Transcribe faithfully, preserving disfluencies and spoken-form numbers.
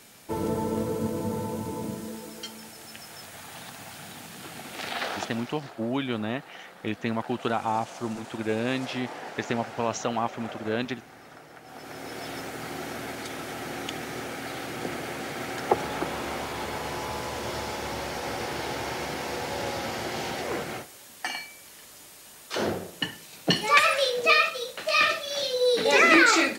Eles têm muito orgulho, né? Ele tem uma cultura afro muito grande, eles têm uma população afro muito grande. Ele...